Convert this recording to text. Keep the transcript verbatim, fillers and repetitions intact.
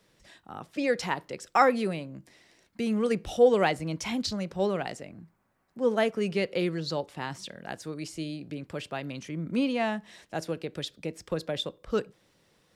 uh, fear tactics, arguing, being really polarizing, intentionally polarizing, will likely get a result faster. That's what we see being pushed by mainstream media. That's what get pushed, gets pushed by put